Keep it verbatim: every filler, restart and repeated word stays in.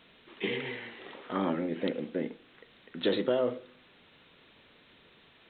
Oh, let me think, let me think. Jesse Powell?